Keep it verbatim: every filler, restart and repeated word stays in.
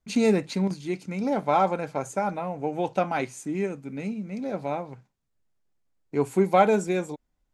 Tinha, né? Tinha uns dias que nem levava, né? Falava assim, ah, não, vou voltar mais cedo, nem, nem levava. Eu fui várias vezes lá.